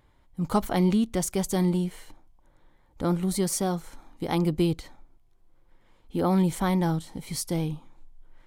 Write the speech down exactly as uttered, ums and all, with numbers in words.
Im Kopf ein Lied, das gestern lief. Don't lose yourself, wie ein Gebet. You only find out if you stay.